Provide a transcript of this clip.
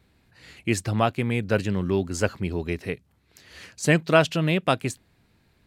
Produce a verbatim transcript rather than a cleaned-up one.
इस धमाके में दर्जनों लोग जख्मी हो गए थे। संयुक्त राष्ट्र ने पाकिस्तान